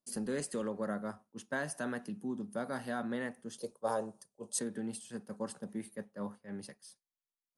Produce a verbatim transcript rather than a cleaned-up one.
Tegemist on tõesti olukorraga, kus Päästeametil puudub väga hea menetluslik vahend kutsetunnistuseta korstnapühkijate ohjamiseks.